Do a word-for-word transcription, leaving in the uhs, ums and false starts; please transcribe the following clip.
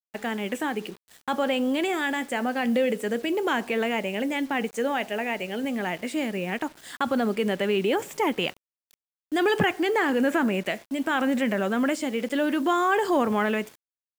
ാനായിട്ട് സാധിക്കും. അപ്പോൾ അതെങ്ങനെയാണ് അച്ചാമ്മ കണ്ടുപിടിച്ചത്, പിന്നെ ബാക്കിയുള്ള കാര്യങ്ങൾ ഞാൻ പഠിച്ചതുമായിട്ടുള്ള കാര്യങ്ങൾ നിങ്ങളായിട്ട് ഷെയർ ചെയ്യാം കേട്ടോ. അപ്പോൾ നമുക്ക് ഇന്നത്തെ വീഡിയോ സ്റ്റാർട്ട് ചെയ്യാം. നമ്മൾ പ്രഗ്നൻ്റ് ആകുന്ന സമയത്ത് ഞാൻ പറഞ്ഞിട്ടുണ്ടല്ലോ, നമ്മുടെ ശരീരത്തിൽ ഒരുപാട് ഹോർമോണൽ